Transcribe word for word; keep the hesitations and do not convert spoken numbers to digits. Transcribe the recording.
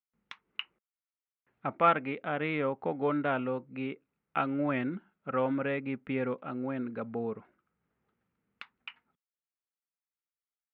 apar gi ariyo kogo ndalo gi ang'wen romre gi piero ang'wen gaboro